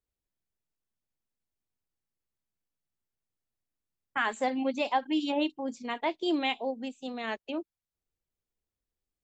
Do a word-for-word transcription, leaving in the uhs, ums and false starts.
हाँ सर, मुझे अभी यही पूछना था कि मैं ओबीसी में आती हूँ।